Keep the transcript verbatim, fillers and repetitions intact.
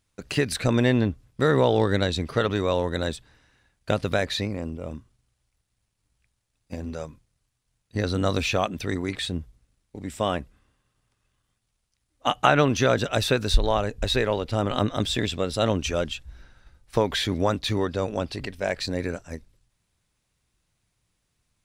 kids coming in and very well organized, incredibly well organized, got the vaccine, and um, and um, he has another shot in three weeks, and we'll be fine. I, I don't judge. I say this a lot. I, I say it all the time, and I'm I'm serious about this. I don't judge folks who want to or don't want to get vaccinated. I